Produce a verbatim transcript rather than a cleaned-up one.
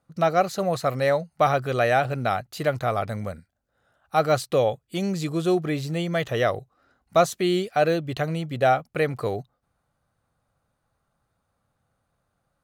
नागार सोमावसारनायाव बाहागो लाया होनना थिरांथा लादोंमोन। आगस्ट इं जिगुजौ ब्रैजिनै मायथाइयाव वाजपेयी आरो बिथांनि बिदा प्रेमखौ